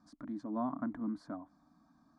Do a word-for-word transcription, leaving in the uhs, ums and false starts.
but he's a law unto himself.